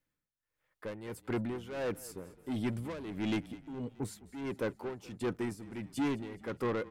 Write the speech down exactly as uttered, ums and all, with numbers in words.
Конец приближается, и едва ли великий ум успеет окончить это изобретение, которое